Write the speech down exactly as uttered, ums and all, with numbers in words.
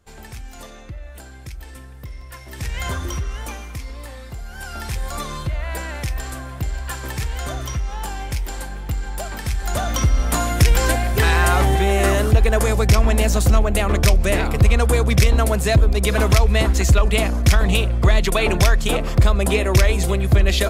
Looking at where we're going, there's no slowing down to go back. And thinking of where we've been, no one's ever been given a roadmap. Say slow down, turn here, graduate and work here. Come and get a raise when you finish up.